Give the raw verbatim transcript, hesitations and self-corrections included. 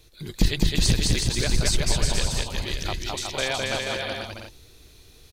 Le crédit de cette